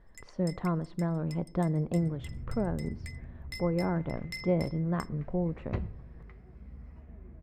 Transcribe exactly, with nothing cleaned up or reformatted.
Sir Thomas Malory had done in English prose, Boiardo did in Latin poetry.